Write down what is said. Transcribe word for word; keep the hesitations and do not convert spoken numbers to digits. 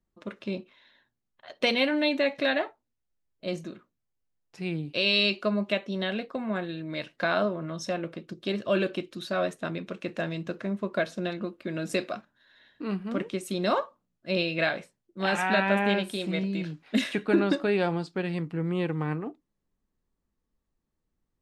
porque tener una idea clara es duro. Sí, Eh, como que atinarle como al mercado, o no sé, a lo que tú quieres, o lo que tú sabes también, porque también toca enfocarse en algo que uno sepa, ujú. porque si no, eh, graves, más platas Ah, tiene que invertir. sí. Yo conozco, digamos, por ejemplo, mi hermano.